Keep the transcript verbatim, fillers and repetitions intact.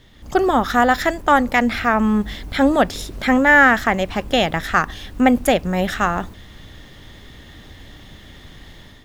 คุณหมอคะแล้วขั้นตอนการทำทั้งหมดทั้งหน้าค่ะในแพ็กเกจอะค่ะมันเจ็บไหมคะ